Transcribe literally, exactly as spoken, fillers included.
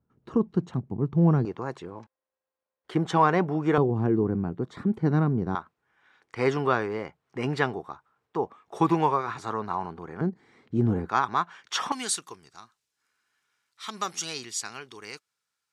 트로트 창법을 동원하기도 하죠. 김청완의 무기라고 할 노랫말도 참 대단합니다. 대중가요에 냉장고가 또 고등어가 가사로 나오는 노래는 이 노래가 아마 처음이었을 겁니다. 한밤중의 일상을 노래에